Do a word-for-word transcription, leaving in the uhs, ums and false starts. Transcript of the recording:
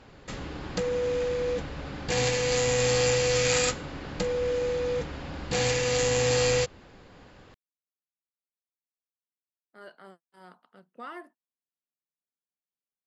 A a a a quar